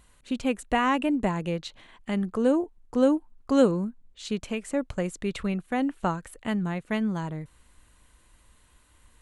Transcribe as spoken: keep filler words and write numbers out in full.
She takes bag and baggage, and glue, glue, glue, she takes her place between friend Fox and my friend Ladder.